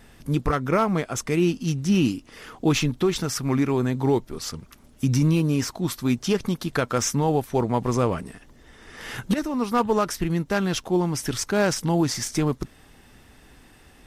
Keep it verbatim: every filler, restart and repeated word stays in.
Не программой, а скорее идеей, очень точно сформулированной Гропиусом. Единение искусства и техники как основа формообразования. Для этого нужна была экспериментальная школа-мастерская с новой системой